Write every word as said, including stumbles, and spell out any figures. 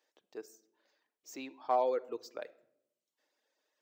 Just see how it looks like.